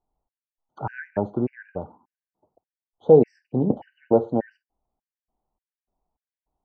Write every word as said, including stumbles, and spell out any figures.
Nice to be here. Chase, can you tell our listeners